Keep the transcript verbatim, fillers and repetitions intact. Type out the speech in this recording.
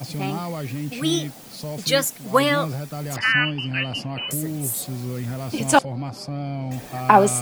nacional, a gente sofre algumas retaliações em relação a cursos, em relação à formação, a